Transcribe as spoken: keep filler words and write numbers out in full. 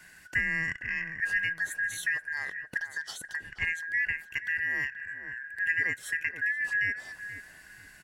Зеленый свет на практически разбили, в которые горят всякие